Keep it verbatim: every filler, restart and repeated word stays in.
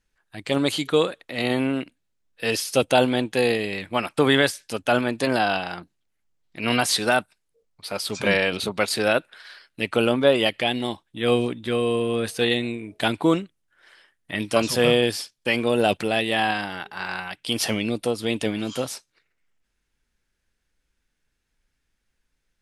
Aquí en México en, es totalmente, bueno, tú vives totalmente en la, en una ciudad, o sea, Sí. super, super ciudad de Colombia y acá no. Yo, yo estoy en Cancún, Ah, súper. entonces tengo la playa a quince minutos, veinte minutos.